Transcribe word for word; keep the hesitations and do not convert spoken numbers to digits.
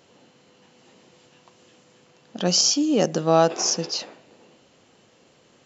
россия двадцать